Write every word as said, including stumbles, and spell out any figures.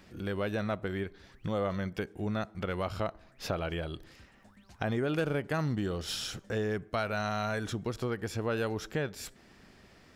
le vayan a pedir nuevamente una rebaja salarial. A nivel de recambios, eh, para el supuesto de que se vaya Busquets,